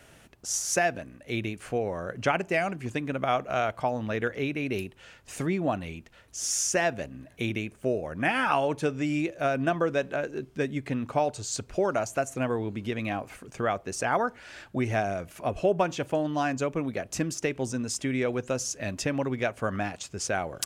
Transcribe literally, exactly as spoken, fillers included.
seven eight eight four. Jot it down if you're thinking about uh, calling later. eight eight eight, three one eight, seven eight eight four. Now to the uh, number that uh, that you can call to support us. That's the number we'll be giving out f- throughout this hour. We have a whole bunch of phone lines open. We got Tim Staples in the studio with us. And Tim, what do we got for a match this hour?